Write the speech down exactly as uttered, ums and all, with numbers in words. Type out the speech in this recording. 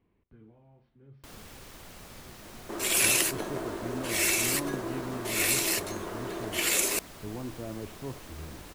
The one time I spoke to him.